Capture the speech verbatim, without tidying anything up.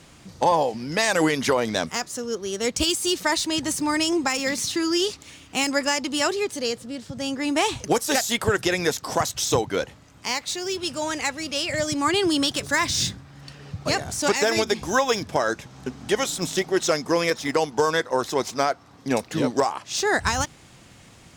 Oh, man, are we enjoying them. Absolutely. They're tasty, fresh made this morning by yours truly, and we're glad to be out here today. It's a beautiful day in Green Bay. What's the secret of getting this crust so good? Actually, we go in every day, early morning, we make it fresh. Oh, yep. Yeah. So but then with the grilling part, give us some secrets on grilling it so you don't burn it or so it's not, you know, too yep. raw. Sure. I like